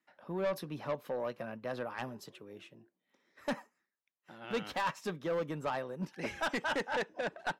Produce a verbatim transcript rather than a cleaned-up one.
Who else would be helpful, like in a desert island situation? uh, the cast of Gilligan's Island.